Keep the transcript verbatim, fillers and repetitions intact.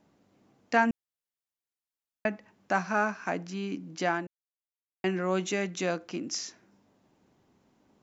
Tan Taha Haji Jan and Roger Jenkins.